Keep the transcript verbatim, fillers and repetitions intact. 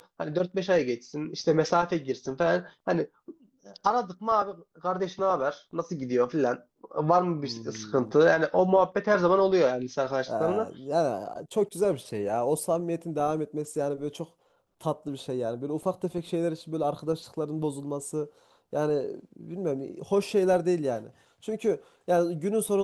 Hani dört beş ay geçsin, işte mesafe girsin falan. Hani aradık mı abi, kardeş ne haber? Nasıl gidiyor filan? Var mı bir Hmm. sıkıntı? Yani o muhabbet her zaman oluyor yani lise arkadaşlıklarında. Ee, yani çok güzel bir şey ya. O samimiyetin devam etmesi yani böyle çok tatlı bir şey yani. Böyle ufak tefek şeyler için böyle arkadaşlıkların bozulması yani bilmiyorum hoş şeyler değil yani. Çünkü yani günün sonunda